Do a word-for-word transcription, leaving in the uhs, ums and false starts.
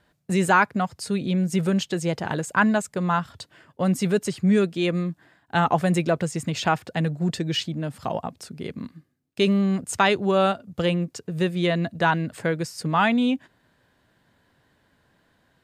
Sie sagt noch zu ihm, sie wünschte, sie hätte alles anders gemacht und sie wird sich Mühe geben, äh, auch wenn sie glaubt, dass sie es nicht schafft, eine gute geschiedene Frau abzugeben. Gegen zwei Uhr bringt Vivian dann Fergus zu Marnie.